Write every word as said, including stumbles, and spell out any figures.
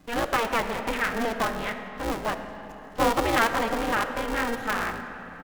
งั้นเราไปกันเนี่ยไปหาเลยตอนเนี้ยสนุกแบบโทรก็ไม่รับอะไรก็ไม่รับได้หน้ารำคาญ